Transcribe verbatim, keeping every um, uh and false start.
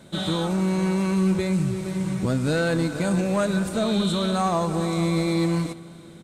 به وذلك هو الفوز العظيم.